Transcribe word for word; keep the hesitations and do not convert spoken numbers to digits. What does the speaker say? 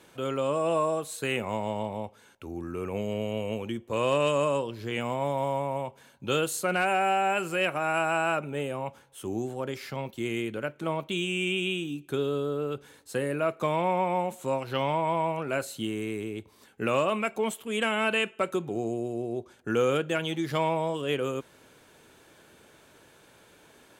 de l'océan, tout le long du port géant de Saint-Nazaire à Méan, s'ouvrent les chantiers de l'Atlantique. C'est là qu'en forgeant l'acier, l'homme a construit l'un des paquebots, le dernier du genre et le